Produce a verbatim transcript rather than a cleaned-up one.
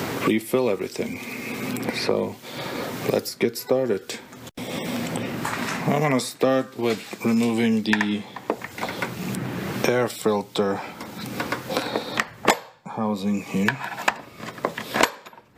refill everything. So let's get started. I'm going to start with removing the air filter housing here.